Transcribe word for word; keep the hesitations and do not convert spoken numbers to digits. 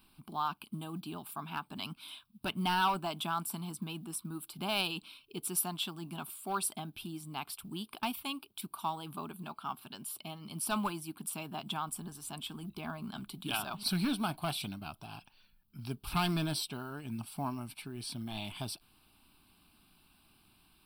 block no deal from happening. But now that Johnson has made this move today, it's essentially going to force M Ps next week, I think, to call a vote of no confidence. And in some ways, you could say that Johnson is essentially daring them to do yeah. so. So here's my question about that. The Prime Minister, in the form of Theresa May, has